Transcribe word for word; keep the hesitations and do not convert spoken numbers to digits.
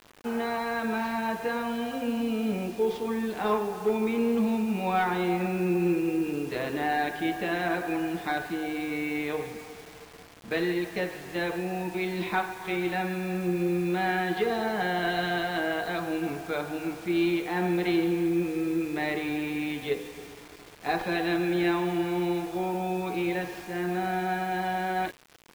ما تنقص الأرض منهم وعندنا كتاب حفيظ بل كذبوا بالحق لما جاءهم فهم في أمر مريج أفلم ينظروا إلى السماء